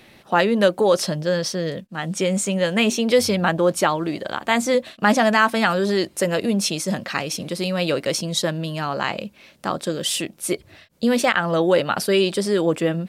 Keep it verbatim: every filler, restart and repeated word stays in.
怀孕的过程真的是蛮艰辛的，内心就其实蛮多焦虑的啦，但是蛮想跟大家分享，就是整个孕期是很开心，就是因为有一个新生命要来到这个世界。因为现在 on the way 嘛，所以就是我觉得